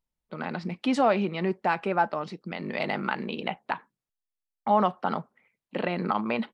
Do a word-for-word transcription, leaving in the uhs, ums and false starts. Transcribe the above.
sinne kisoihin, ja nyt tämä kevät on sitten mennyt enemmän niin, että olen ottanut rennommin